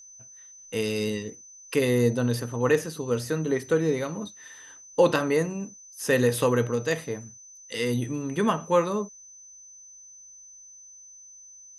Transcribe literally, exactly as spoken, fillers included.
eh, que, donde se favorece su versión de la historia, digamos, o también se le sobreprotege. Eh, yo, yo me acuerdo,